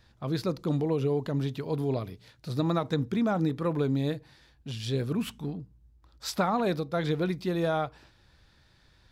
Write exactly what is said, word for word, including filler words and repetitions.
A výsledkom bolo, že ho okamžite odvolali. To znamená, ten primárny problém je, že v Rusku stále je to tak, že velitelia